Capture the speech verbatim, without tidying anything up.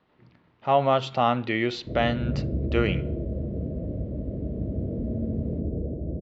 How much time do you spend doing?